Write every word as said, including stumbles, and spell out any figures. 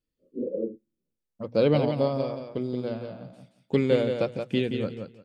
تقريبا هو ده كل كل بتاع تفكيري دلوقتي.